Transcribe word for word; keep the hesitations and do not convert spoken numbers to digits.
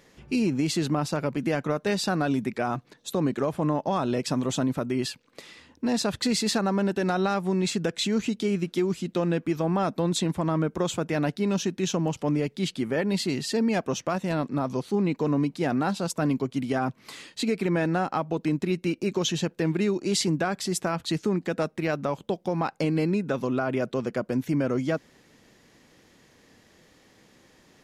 Οι ειδήσεις μας, αγαπητοί ακροατές, αναλυτικά. Στο μικρόφωνο ο Αλέξανδρος Ανιφαντής. Νέες αυξήσεις αναμένεται να λάβουν οι συνταξιούχοι και οι δικαιούχοι των επιδομάτων, σύμφωνα με πρόσφατη ανακοίνωση της Ομοσπονδιακής Κυβέρνησης, σε μια προσπάθεια να δοθούν οικονομική ανάσα στα νοικοκυριά. Συγκεκριμένα, από την Τρίτη είκοσι Σεπτεμβρίου οι συντάξεις θα αυξηθούν κατά τριάντα οκτώ κόμμα ενενήντα δολάρια το δεκαπενθήμερο για